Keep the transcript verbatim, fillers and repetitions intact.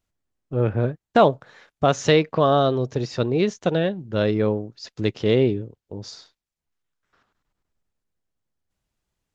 Aham. Então, passei com a nutricionista, né? Daí eu expliquei os.